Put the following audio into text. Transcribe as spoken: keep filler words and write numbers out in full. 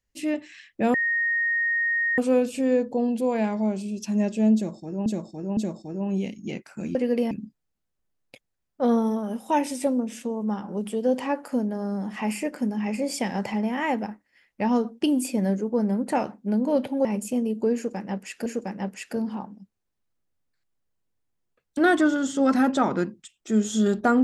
去，然后说去工作呀，或者是去参加志愿者活动、者活动、者活动也也可以。这个练。嗯，话是这么说嘛，我觉得他可能还是可能还是想要谈恋爱吧，然后并且呢，如果能找能够通过来建立归属感，那不是归属感，那不是更好吗？那就是说他找的就是当。